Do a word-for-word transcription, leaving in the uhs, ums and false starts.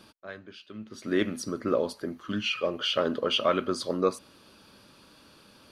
Ein bestimmtes Lebensmittel aus dem Kühlschrank scheint euch alle besonders